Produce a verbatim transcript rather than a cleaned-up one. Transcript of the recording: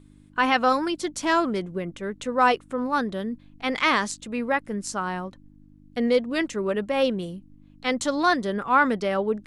I have only to tell Midwinter to write from London and ask to be reconciled, and Midwinter would obey me, and to London Armadale would